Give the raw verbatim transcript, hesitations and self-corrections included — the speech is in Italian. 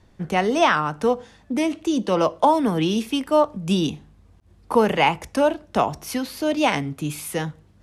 alleato del titolo onorifico di Corrector Totius Orientis.